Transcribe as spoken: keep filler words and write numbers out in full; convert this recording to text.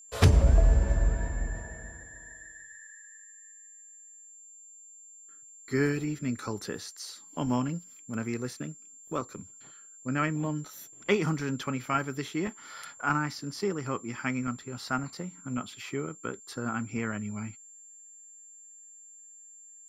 Good evening, cultists, or morning, whenever you're listening. Welcome. We're now in month eight hundred twenty-five of this year, and I sincerely hope you're hanging on to your sanity. I'm not so sure, but uh, I'm here anyway.